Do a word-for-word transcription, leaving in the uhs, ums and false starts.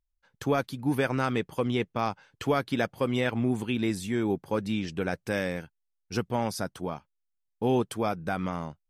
Toi qui gouvernas mes premiers pas, toi qui la première m'ouvris les yeux aux prodiges de la terre, je pense à toi. Ô toi, Daman,